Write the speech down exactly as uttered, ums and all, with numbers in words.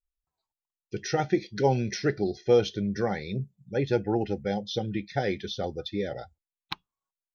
The traffic-gone trickle Thurston Drain later brought about some decay to Salvatierra.